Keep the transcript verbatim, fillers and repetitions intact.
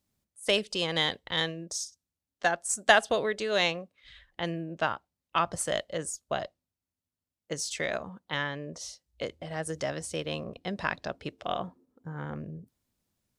safety in it. And that's that's what we're doing. And the opposite is what is true. And it, it has a devastating impact on people. Um,